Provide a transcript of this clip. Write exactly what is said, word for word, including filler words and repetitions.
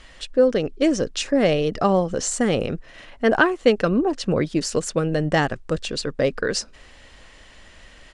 Building is a trade all the same, and I think a much more useless one than that of butchers or bakers.